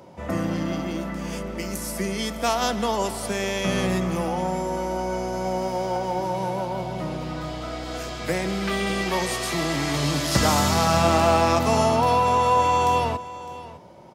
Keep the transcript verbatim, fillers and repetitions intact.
Visítanos, Señor. Venimos humillar.